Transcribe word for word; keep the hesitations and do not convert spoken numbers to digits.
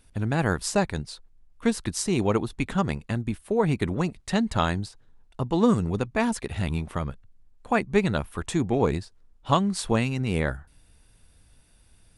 In a matter of seconds, Chris could see what it was becoming, and before he could wink ten times, a balloon with a basket hanging from it, quite big enough for two boys, hung swaying in the air.